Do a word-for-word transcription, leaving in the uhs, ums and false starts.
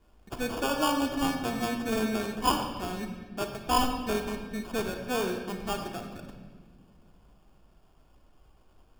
It was so long a time for household and pastime that the fast was considered wholly unprecedented.